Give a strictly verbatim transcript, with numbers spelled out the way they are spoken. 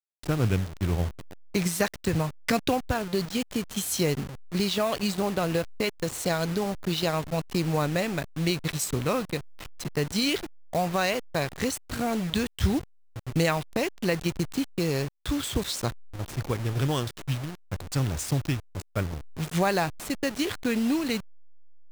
Ça, Madame Laurent. Exactement. Quand on parle de diététicienne, les gens, ils ont dans leur tête, c'est un nom que j'ai inventé moi-même, maigrissologue, c'est-à-dire on va être restreint de tout, mais en fait, la diététique est tout sauf ça. Alors c'est quoi? Il y a vraiment un suivi, ça concerne la santé principalement. Voilà, c'est-à-dire que nous, les